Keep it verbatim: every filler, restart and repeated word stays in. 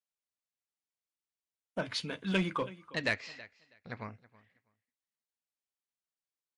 Εντάξει, ναι, λογικό. Εντάξει, λοιπόν.